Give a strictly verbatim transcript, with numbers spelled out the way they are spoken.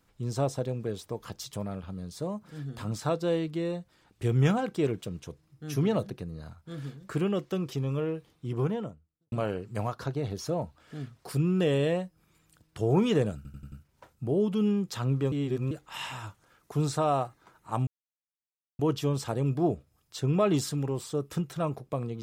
인사사령부에서도 같이 전화를 하면서 음흠. 당사자에게 변명할 기회를 좀 줘, 주면 음흠. 어떻겠느냐. 음흠. 그런 어떤 기능을 이번에는 정말 명확하게 해서 음. 군 내에 도움이 되는 모든 장병이 아, 군사 안보 지원 사령부 정말 있음으로써 튼튼한 국방력이